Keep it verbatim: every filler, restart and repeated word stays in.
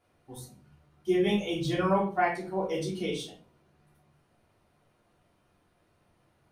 Giving a general practical education.